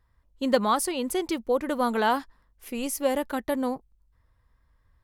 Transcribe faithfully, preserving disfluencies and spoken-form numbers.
இந்த மாசம் incentive போட்டுடுவாங்களா? Fees வேற கட்டணும்.